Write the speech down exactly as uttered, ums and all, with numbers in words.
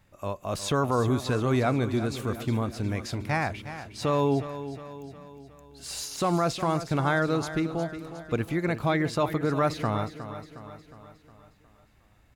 a, a server who says, oh yeah, I'm going to do this for a few months and make some cash. So some restaurants can hire those people, but if you're going to call yourself a good restaurant,